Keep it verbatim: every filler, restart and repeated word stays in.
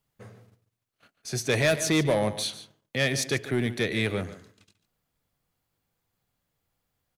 Es ist der Herr Zebaoth, er ist der König der Ehre.